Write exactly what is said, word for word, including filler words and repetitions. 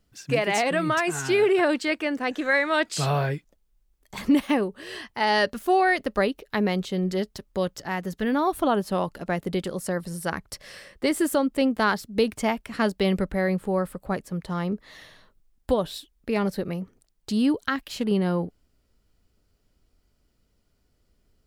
Get out of my studio, chicken. Thank you very much. Bye. Now, uh, before the break, I mentioned it, but uh, there's been an awful lot of talk about the Digital Services Act. This is something that big tech has been preparing for for quite some time. But be honest with me, do you actually know